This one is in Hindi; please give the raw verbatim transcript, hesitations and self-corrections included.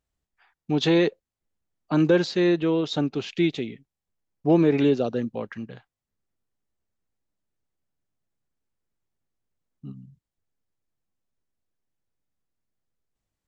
मुझे अंदर से जो संतुष्टि चाहिए वो मेरे लिए ज़्यादा इम्पोर्टेंट है। हम्म।